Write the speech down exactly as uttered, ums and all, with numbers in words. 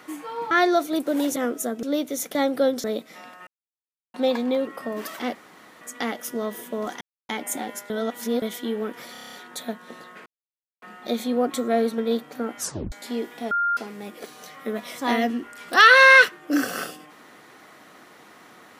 Hi lovely bunnies ants, I believe this again I'm going to play. I've made a new called X X Love for X X. If you want to if you want to rose money that's cute cakes on me. Anyway, um ah